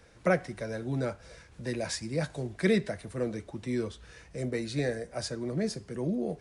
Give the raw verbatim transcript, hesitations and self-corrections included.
práctica de alguna de las ideas concretas que fueron discutidos en Beijing hace algunos meses, pero hubo